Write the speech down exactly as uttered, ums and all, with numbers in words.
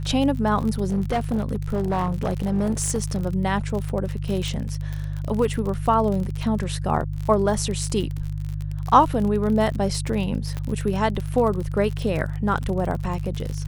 chain of mountains was indefinitely prolonged like an immense system of natural fortifications, of which we were following the counterscarp, or lesser steep. Often we were met by streams, which we had to ford with great care, not to wet our packages.